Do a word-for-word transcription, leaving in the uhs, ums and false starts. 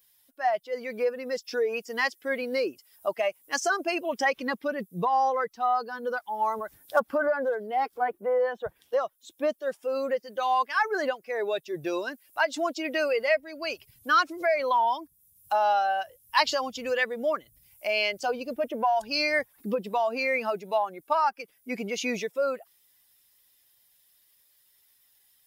at you, you're giving him his treats, and that's pretty neat. Okay, now some people are taking, they'll put a ball or tug under their arm, or they'll put it under their neck like this, or they'll spit their food at the dog. I really don't care what you're doing, but I just want you to do it every week. Not for very long. Uh, actually, I want you to do it every morning. And so you can put your ball here, you can put your ball here, you can hold your ball in your pocket, you can just use your food.